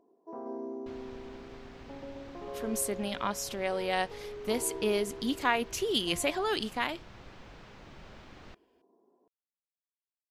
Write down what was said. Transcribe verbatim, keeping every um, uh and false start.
From Sydney, Australia, this is Ikai T. Say hello, Ikai.